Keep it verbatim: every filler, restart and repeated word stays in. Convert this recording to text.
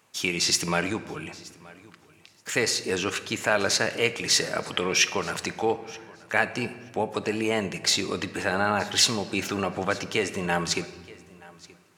Χείριση στη Μαριούπολη. Χθες η Αζωφική θάλασσα έκλεισε από το ρωσικό ναυτικό, κάτι που αποτελεί ένδειξη ότι πιθανά να χρησιμοποιηθούν αποβατικές δυνάμεις για